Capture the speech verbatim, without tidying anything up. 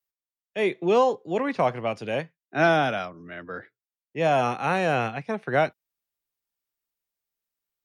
Hey, Will, what are we talking about today? I don't remember. Yeah, I uh, I kind of forgot.